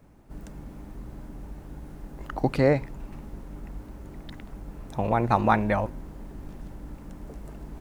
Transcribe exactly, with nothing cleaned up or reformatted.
โอเคสองวันสามวันเดี๋ยว